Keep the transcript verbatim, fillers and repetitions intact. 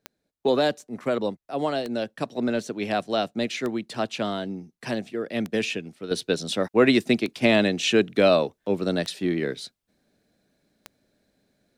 Well, that's incredible. I want to, in the couple of minutes that we have left, make sure we touch on kind of your ambition for this business, or where do you think it can and should go over the next few years?